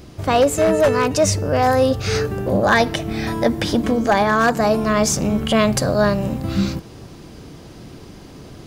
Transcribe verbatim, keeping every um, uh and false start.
Faces, and I just really like the people they are. They're nice and gentle and